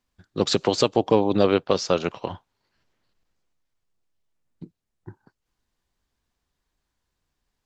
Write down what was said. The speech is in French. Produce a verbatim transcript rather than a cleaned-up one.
Donc c'est pour ça pourquoi vous n'avez pas ça, je crois.